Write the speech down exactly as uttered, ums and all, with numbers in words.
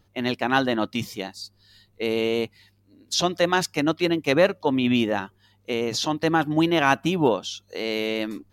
en el canal de noticias. Eh, son temas que no tienen que ver con mi vida. Eh, son temas muy negativos, eh,